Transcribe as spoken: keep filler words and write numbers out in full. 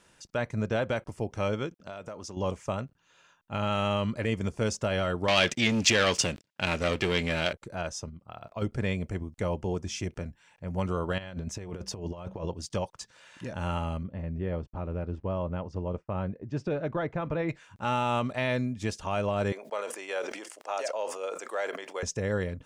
back in the day, back before COVID. Uh, that was a lot of fun. Um, and even the first day I arrived in Geraldton, uh, they were doing uh, uh, some uh, opening, and people could go aboard the ship and, and wander around and see what it's all like while it was docked. Yeah. Um, and yeah, I was part of that as well, and that was a lot of fun. Just a, a great company, um, and just highlighting one of the uh, the beautiful parts yeah. of the, the greater Midwest area. And